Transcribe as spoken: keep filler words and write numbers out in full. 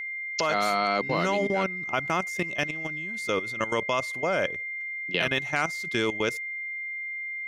But uh, well, no I mean, one, I'm not seeing anyone use those in a robust way. Yeah. And it has to do with